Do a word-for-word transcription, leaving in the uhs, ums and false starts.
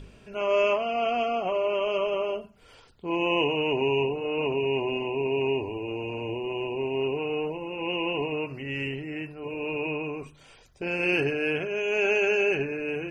Dominus te